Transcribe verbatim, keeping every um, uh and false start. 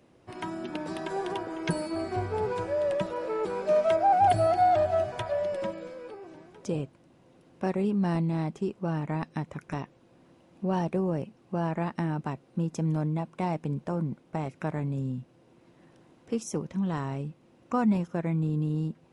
เจ็ดปริมาณาธิวาระอัฏฐกะว่าด้วยวาระอาบัติมีจำนวนนับได้เป็นต้นแปดกรณีภิกษุทั้งหลายก็ในกรณีนี้